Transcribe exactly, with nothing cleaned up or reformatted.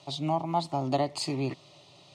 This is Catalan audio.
Les normes del dret civil.